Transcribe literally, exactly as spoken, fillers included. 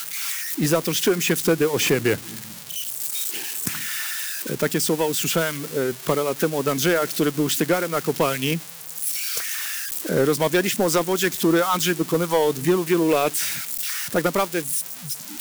I zatroszczyłem się wtedy o siebie. Takie słowa usłyszałem parę lat temu od Andrzeja, który był sztygarem na kopalni. Rozmawialiśmy o zawodzie, który Andrzej wykonywał od wielu, wielu lat. Tak naprawdę